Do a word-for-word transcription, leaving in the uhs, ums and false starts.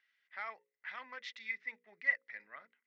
How how much do you think we'll get, Penrod?